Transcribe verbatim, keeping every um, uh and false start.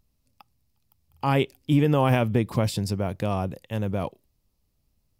I even though I have big questions about God and about